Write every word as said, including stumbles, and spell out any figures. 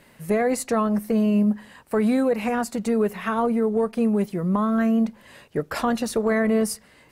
Very strong theme. For you, it has to do with how you're working with your mind, your conscious awareness,